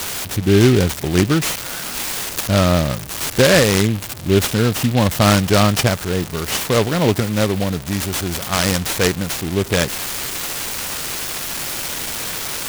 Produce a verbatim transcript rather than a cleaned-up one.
to do as believers. Uh, today, listener, if you want to find John chapter eight, verse twelve, we're going to look at another one of Jesus' I am statements. We looked at